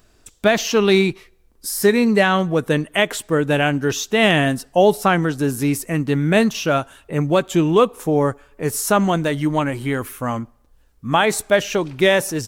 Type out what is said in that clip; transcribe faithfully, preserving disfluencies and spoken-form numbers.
especially sitting down with an expert that understands Alzheimer's disease and dementia and what to look for is someone that you want to hear from. My special guest is